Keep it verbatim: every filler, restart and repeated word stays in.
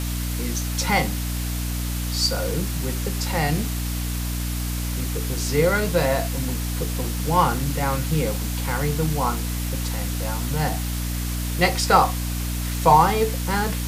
is ten. So with the ten, we put the zero there and we put the one down here. We carry the one, the ten down there. Next up, five add